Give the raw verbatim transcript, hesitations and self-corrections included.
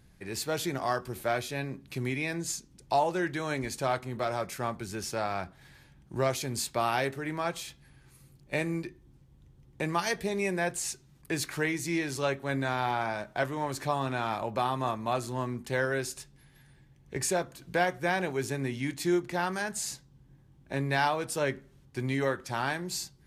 Especially in our profession, comedians, all they're doing is talking about how Trump is this uh, Russian spy, pretty much. And in my opinion, that's as crazy as like when uh, everyone was calling uh, Obama a Muslim terrorist. Except back then it was in the YouTube comments, and now it's like the New York Times.